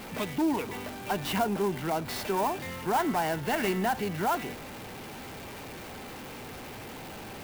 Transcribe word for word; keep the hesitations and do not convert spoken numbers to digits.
A Doolittle. A jungle drugstore run by a very nutty druggist.